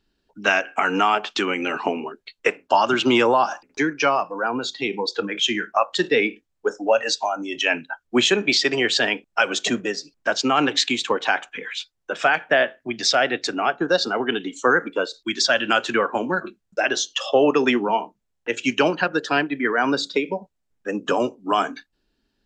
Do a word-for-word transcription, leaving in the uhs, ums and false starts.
that are not doing their homework. It bothers me a lot. Your job around this table is to make sure you're up to date with what is on the agenda. We shouldn't be sitting here saying, I was too busy. That's not an excuse to our taxpayers. The fact that we decided to not do this and now we're going to defer it because we decided not to do our homework, that is totally wrong. If you don't have the time to be around this table, then don't run.